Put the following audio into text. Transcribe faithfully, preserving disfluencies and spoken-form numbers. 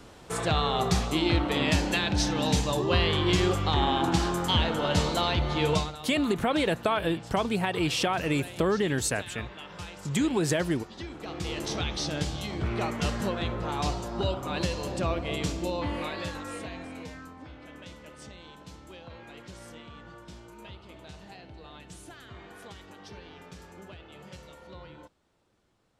Star, you'd be a natural the way you are. I would like you on a Candidly, probably had a thought, uh, probably had a shot at a third interception. Dude was everywhere. You got the attraction, you got the pulling power. Walk my little doggy, walk my little sex. We can make a team, we'll make a scene. Making the headline sounds like a dream. When you hit the floor, you